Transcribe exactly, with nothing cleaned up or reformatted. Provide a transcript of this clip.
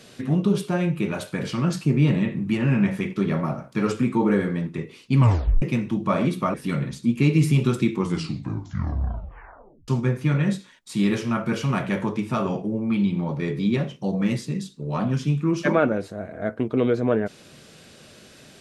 El punto está en que las personas que vienen, vienen en efecto llamada. Te lo explico brevemente. Imagínate que en tu país va a elecciones y que hay distintos tipos de subvenciones. Subvenciones, si eres una persona que ha cotizado un mínimo de días o meses o años incluso, Semanas, a- acá en Colombia semana.